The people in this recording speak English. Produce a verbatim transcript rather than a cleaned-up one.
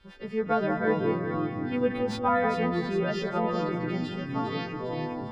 If your brother heard you, he would conspire against you as your uncle did against your father.